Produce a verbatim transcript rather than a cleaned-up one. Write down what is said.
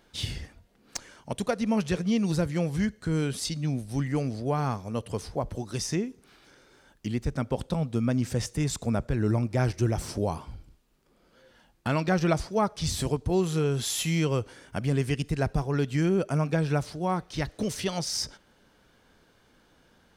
En tout cas, dimanche dernier, nous avions vu que si nous voulions voir notre foi progresser, il était important de manifester ce qu'on appelle le langage de la foi. Un langage de la foi qui se repose sur eh bien, les vérités de la parole de Dieu, un langage de la foi qui a confiance